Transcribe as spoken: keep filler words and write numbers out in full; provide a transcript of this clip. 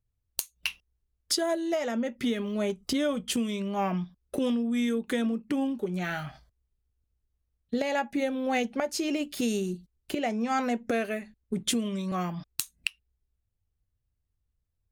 Cal lela me pyem ngwec tye ocung i ngom kun wiye okemo tung kunyango. Lela pyem ngwec ma cili kir ki lanyonne peke ocung i ngom.